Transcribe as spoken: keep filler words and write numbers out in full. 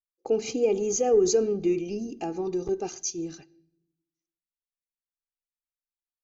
Confie à Lisa aux hommes de Lee avant de repartir.